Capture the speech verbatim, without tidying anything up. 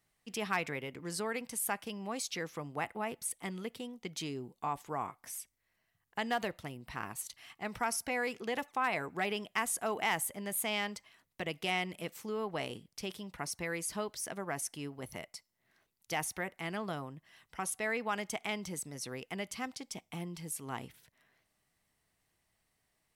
dehydrated, resorting to sucking moisture from wet wipes and licking the dew off rocks. Another plane passed, and Prosperi lit a fire, writing S O S in the sand, but again it flew away, taking Prosperi's hopes of a rescue with it. Desperate and alone, Prosperi wanted to end his misery and attempted to end his life.